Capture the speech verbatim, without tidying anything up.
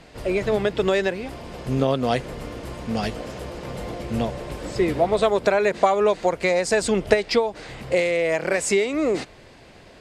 ¿En este momento no hay energía? No, no hay, no hay, no. Sí, vamos a mostrarles, Pablo, porque ese es un techo eh, recién